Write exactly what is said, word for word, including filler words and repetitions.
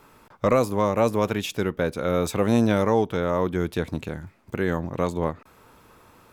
Раз, два, раз, два, три, четыре, пять. Э, сравнение роута и аудиотехники. Прием. Раз, два.